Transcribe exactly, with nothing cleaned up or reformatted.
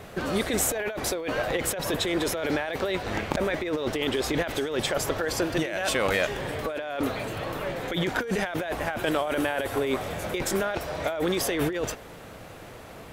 You can set it up so it accepts the changes automatically. That might be a little dangerous. You'd have to really trust the person to yeah, do that. Yeah, sure, yeah. But um, but you could have that happen automatically. It's not, uh, when you say real time,